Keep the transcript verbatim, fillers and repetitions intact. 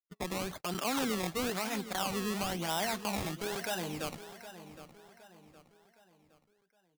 on oluline töövahend päevajuhima ja ajaga on töökalender.